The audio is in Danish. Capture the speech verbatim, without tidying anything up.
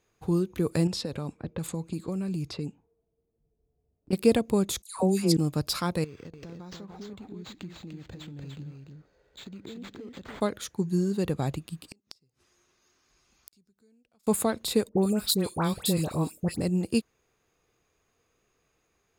Hovedet blev ansat om, at der foregik underlige ting. Jeg gætter på, at skovvæsenet var træt af, at der var så hurtig udskiftning af personalet, så de ønskede, at folk skulle vide, hvad det var, de gik ind til. De begyndte at få folk til at underskrive aftaler om, at man ikke